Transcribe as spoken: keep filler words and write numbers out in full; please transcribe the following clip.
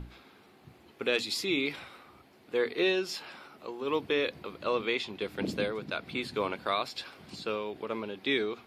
But as you see, there is a little bit of elevation difference there with that piece going across. So what I'm going to do